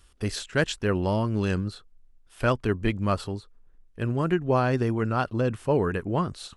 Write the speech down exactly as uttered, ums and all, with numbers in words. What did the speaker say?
They stretched their long limbs, felt their big muscles, and wondered why they were not led forward at once.